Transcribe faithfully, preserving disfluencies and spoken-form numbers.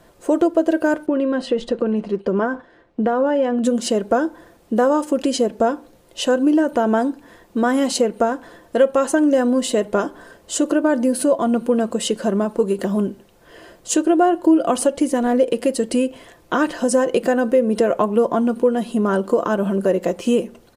Photo पत्रकार पूर्णिमा श्रेष्ठको नेतृत्वमा दावा याङजुङ शेर्पा, दावा फुटी शेर्पा, शर्मिला तामाङ, माया शेर्पा र पासाङ ल्यामु शेर्पा शुक्रबार दिउँसो अन्नपूर्णको शिखरमा पुगेका हुन्। शुक्रबार कुल अडसठी जनाले एकैचोटि आठ हजार एकानब्बे मिटर अग्लो अन्नपूर्ण हिमालको आरोहण गरेका थिए।